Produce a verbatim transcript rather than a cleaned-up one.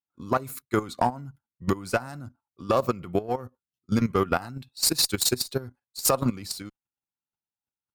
Life Goes On, Roseanne, Love and War, Limbo Land, Sister Sister, Suddenly Sue.